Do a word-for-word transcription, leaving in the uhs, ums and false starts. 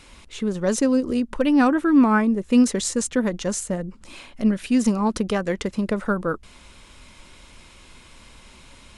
She was resolutely putting out of her mind the things her sister had just said, and refusing altogether to think of Herbert.